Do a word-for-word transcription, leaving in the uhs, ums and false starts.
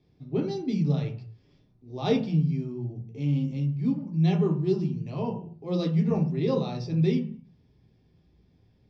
Women be like liking you and and you never really know or like you don't realize and they